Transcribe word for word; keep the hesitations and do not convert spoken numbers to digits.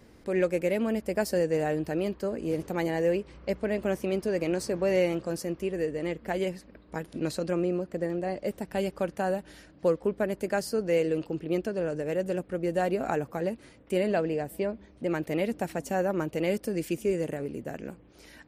Pues lo que queremos en este caso desde el Ayuntamiento y en esta mañana de hoy es poner en conocimiento de que no se pueden consentir de tener calles, nosotros mismos que tendrán estas calles cortadas por culpa en este caso de los incumplimientos de los deberes de los propietarios a los cuales tienen la obligación de mantener estas fachadas, mantener estos edificios y de rehabilitarlos.